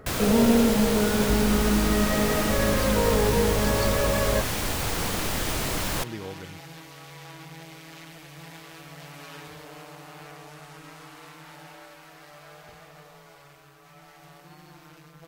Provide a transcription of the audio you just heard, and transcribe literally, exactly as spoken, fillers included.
The organ.